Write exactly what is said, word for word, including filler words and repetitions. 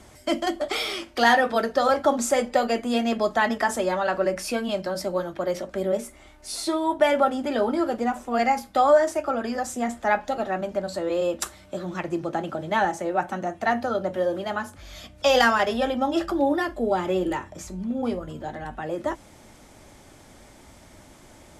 Claro, por todo el concepto que tiene botánica se llama la colección y entonces, bueno, por eso. Pero es súper bonita y lo único que tiene afuera es todo ese colorido así abstracto que realmente no se ve, es un jardín botánico ni nada, se ve bastante abstracto donde predomina más el amarillo limón y es como una acuarela. Es muy bonito ahora la paleta.